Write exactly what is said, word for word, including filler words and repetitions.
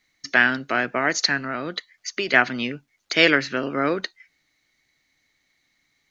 is bounded by Bardstown Road, Speed Avenue, Taylorsville Road,